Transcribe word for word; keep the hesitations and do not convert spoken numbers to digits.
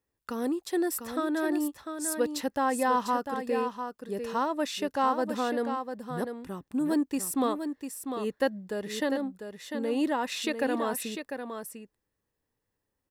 कानिचन स्थानानि स्वच्छतायाः कृते यथावश्यकावधानं न प्राप्नुवन्ति स्म, एतद् दर्शनं नैराश्यकरम् आसीत्।